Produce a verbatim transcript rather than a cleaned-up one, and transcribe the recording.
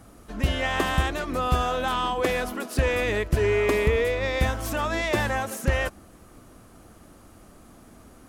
The animal always protected.